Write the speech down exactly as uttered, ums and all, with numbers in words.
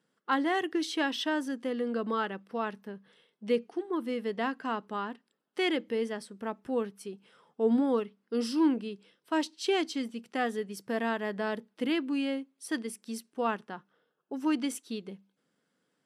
Aleargă și așează-te lângă marea poartă. De cum mă vei vedea că apar, te repezi asupra porții, omori, înjunghii, faci ceea ce-ți dictează disperarea, dar trebuie să deschizi poarta. O voi deschide.